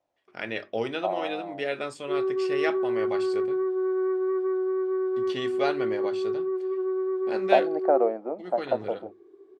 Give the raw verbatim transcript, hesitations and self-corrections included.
Hani, oynadım, oynadım, bir A! yerden sonra artık şey yapmamaya başladı. Bir keyif vermemeye başladı. Ben de Sen ne kadar oynadın? Sen kaç saat oynadığım.